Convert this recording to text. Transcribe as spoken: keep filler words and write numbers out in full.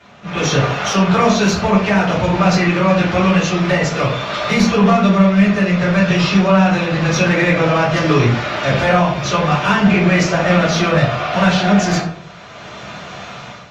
Sul cross sporcato, Pogba si è ritrovato il pallone sul destro, disturbando probabilmente l'intervento in scivolata dell'indicazione greco davanti a lui, eh, però insomma anche questa è un'azione, una chance